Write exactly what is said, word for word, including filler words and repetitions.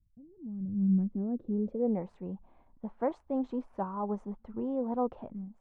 In the morning, when Marcella came to the nursery, the first thing she saw was the three little kittens.